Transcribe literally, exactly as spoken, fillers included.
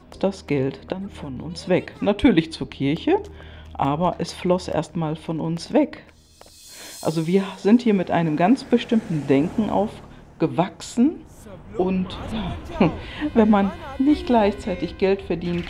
das Geld dann von uns weg. Natürlich zur Kirche, aber es floss erstmal von uns weg. Also wir sind hier mit einem ganz bestimmten Denken aufgewachsen und ja, wenn man nicht gleichzeitig Geld verdienen